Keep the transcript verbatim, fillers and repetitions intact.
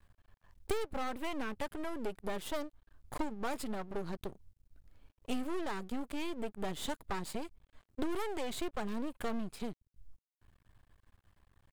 તે બ્રોડવે નાટકનું દિગ્દર્શન ખૂબ જ નબળું હતું. એવું લાગ્યું કે દિગ્દર્શક પાસે દૂરંદેશીપણાની કમી છે.